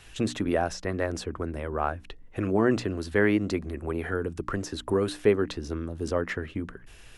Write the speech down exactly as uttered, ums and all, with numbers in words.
questions to be asked and answered when they arrived, and Warrenton was very indignant when he heard of the prince's gross favoritism of his archer Hubert.